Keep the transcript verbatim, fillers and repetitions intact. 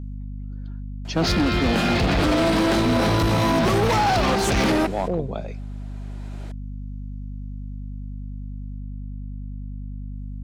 Chestnutville and walk away.